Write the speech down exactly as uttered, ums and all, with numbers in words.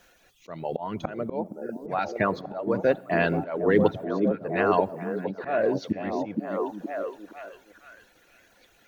from a long time ago. The last council dealt with it, and uh, we're able to proceed with it now because we received